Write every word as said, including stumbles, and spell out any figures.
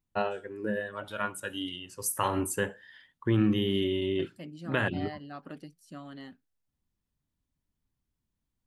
a grande maggioranza di sostanze, quindi Okay, diciamo che bello. è la protezione.